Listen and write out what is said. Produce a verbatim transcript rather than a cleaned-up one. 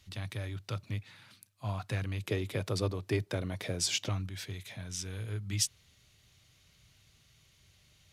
tudják eljuttatni a termékeiket az adott éttermekhez, strandbüfékhez, bizt